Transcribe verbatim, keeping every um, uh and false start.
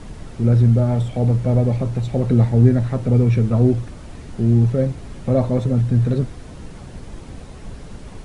ولازم بقى اصحابك بقى بدأوا، حتى اصحابك اللي حوالينك حتى بدأوا يشجعوك وفاهم. فلا خلاص، ما انت أنت لازم